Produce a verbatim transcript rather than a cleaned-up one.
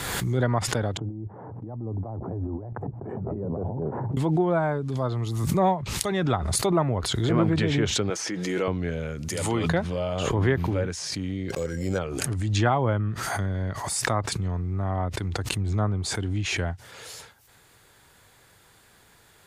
remastera, czyli Diablo dwa Resurrected. Ja też nie. W ogóle uważam, że to, no, to nie dla nas, to dla młodszych. Żeby ja mam wiedzieli... gdzieś jeszcze na C D-romie Diablo dwa Człowieku. w wersji oryginalnej. Widziałem e, ostatnio na tym takim znanym serwisie